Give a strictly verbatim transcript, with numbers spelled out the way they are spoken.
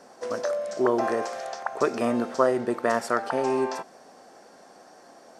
like a little good quick game to play, Big Bass Arcade.